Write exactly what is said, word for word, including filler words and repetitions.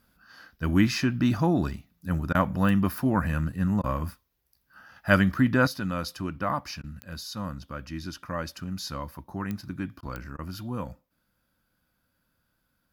that we should be holy and without blame before him in love, having predestined us to adoption as sons by Jesus Christ to himself, according to the good pleasure of his will,